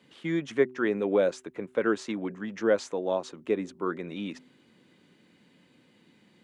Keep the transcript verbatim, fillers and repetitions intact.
Huge victory in the West, the Confederacy would redress the loss of Gettysburg in the East.